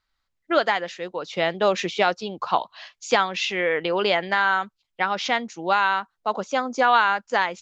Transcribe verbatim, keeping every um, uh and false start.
热带的水果全都是需要进口，像是榴莲呐、啊，然后山竹啊，包括香蕉啊，在